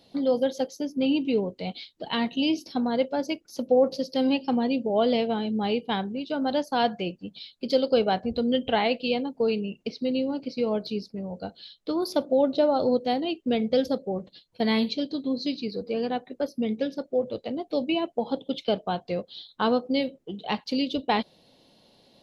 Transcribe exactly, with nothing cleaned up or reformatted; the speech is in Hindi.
लोग अगर सक्सेस नहीं भी होते हैं तो एटलीस्ट हमारे पास एक सपोर्ट सिस्टम है, एक हमारी वॉल है, वहाँ हमारी फैमिली जो हमारा साथ देगी कि चलो कोई बात नहीं, तुमने ट्राई किया ना, कोई नहीं, इसमें नहीं हुआ किसी और चीज में होगा। तो वो सपोर्ट जब होता है ना, एक मेंटल सपोर्ट, फाइनेंशियल तो दूसरी चीज होती है, अगर आपके पास मेंटल सपोर्ट होता है ना तो भी आप बहुत कुछ कर पाते हो। आप अपने एक्चुअली जो